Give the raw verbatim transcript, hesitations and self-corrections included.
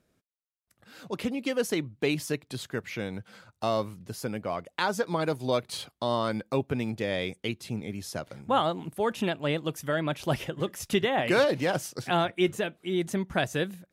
Well, can you give us a basic description of the synagogue as it might have looked on opening day, eighteen eighty-seven? Well, unfortunately, it looks very much like it looks today. Good, yes. uh, it's uh, it's impressive.